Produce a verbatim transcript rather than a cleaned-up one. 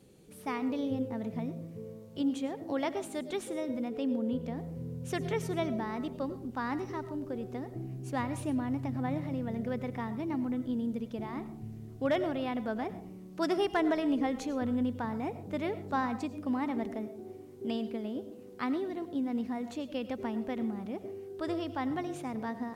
சாண்டில்யன் அவர்கள் இன்று உலக சுற்றுச்சூழல் தினத்தை முன்னிட்டு சுற்றுச்சூழல் பாதிப்பும் பாதுகாப்பும் குறித்து சுவாரஸ்யமான தகவல்களை வழங்குவதற்காக நம்முடன் இணைந்திருக்கிறார். உடன் உரையாடுபவர் புதுகை பண்பலை நிகழ்ச்சி ஒருங்கிணைப்பாளர் திரு ப அஜித்குமார் அவர்கள். நேர்களே, அனைவரும் இந்த நிகழ்ச்சியை கேட்டு பயன்பெறுமாறு புதுகை பண்பலை சார்பாக